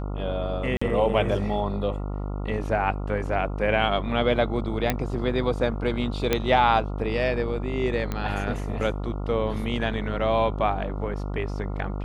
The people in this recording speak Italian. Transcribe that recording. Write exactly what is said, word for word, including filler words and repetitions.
uh, e... roba del mondo. Esatto, esatto, era una bella goduria, anche se vedevo sempre vincere gli altri, eh, devo dire, ma soprattutto Milan in Europa e poi spesso in campi